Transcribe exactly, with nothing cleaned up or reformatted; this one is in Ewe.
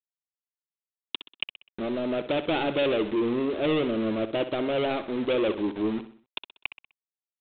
Nɔnɔmetata aɖe le gli ŋu eye nɔnɔmetata me la ŋudɔ le ŋuŋum.